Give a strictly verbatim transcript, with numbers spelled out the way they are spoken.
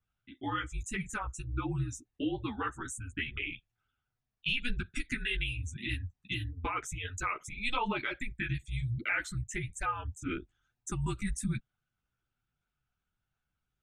or if you take time to notice all the references they made, even the pickaninnies in, in Boxy and Topsy, you know, like, I think that if you actually take time to, to look into it,